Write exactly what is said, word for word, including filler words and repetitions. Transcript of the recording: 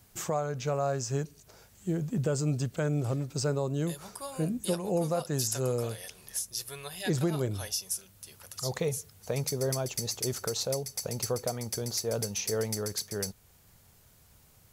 Fragilize it. You, it doesn't depend one hundred percent on you. And all that is uh, is win-win. Okay, thank you very much, Mister Yves Carcel. Thank you for coming to INSEAD and sharing your experience.